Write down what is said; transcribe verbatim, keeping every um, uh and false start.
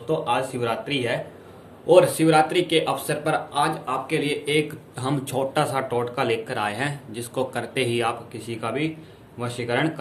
तो आज शिवरात्रि है और शिवरात्रि के अवसर पर आज आपके लिए एक हम छोटा सा टोटका लेकर आए हैं जिसको करते ही आप किसी का भी वशीकरण